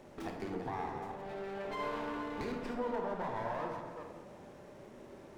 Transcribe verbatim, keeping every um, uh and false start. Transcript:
At the Mutual of Omaha's